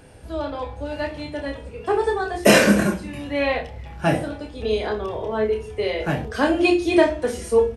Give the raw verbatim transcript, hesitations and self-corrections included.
そう、あの声掛けいただいた時、たまたま私が途中で、はい、その時にあのお会いできて、はい、感激だったし、そっ